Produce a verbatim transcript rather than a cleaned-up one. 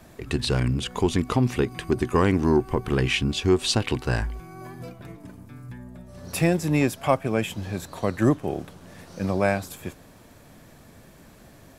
zones, causing conflict with the growing rural populations who have settled there. Tanzania's population has quadrupled in the last fifty